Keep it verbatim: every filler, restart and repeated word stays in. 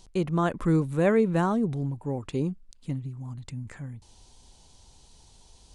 It might prove very valuable, McGrorty, Kennedy wanted to encourage.